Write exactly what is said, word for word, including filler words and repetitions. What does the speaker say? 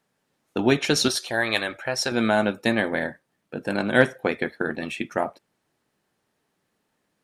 The waitress was carrying an impressive amount of dinnerware, but then an earthquake occurred and she dropped it.